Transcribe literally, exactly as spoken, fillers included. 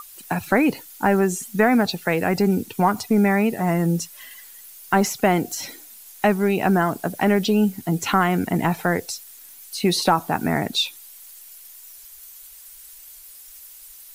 afraid. I was very much afraid. I didn't want to be married, and I spent every amount of energy and time and effort to stop that marriage.